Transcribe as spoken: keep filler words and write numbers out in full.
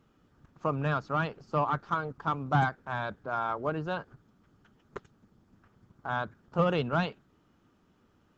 from Nels, right? So I can come back at, uh, what is it? At thirteen, right?